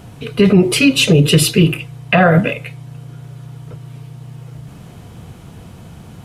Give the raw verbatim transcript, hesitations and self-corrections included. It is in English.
It didn't teach me to speak Arabic.